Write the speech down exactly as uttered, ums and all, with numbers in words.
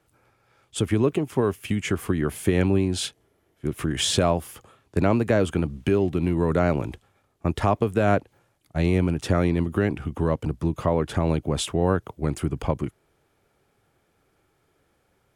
So if you're looking for a future for your families, for yourself, then I'm the guy who's going to build a new Rhode Island. On top of that, I am an Italian immigrant who grew up in a blue-collar town like West Warwick, went through the public